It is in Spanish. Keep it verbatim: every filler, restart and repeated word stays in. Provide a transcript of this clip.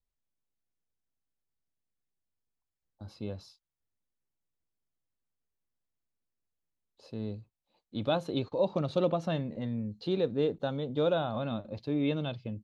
Así es. Sí. Y pasa, y ojo, no solo pasa en, en Chile, de- también yo ahora, bueno, estoy viviendo en Argentina.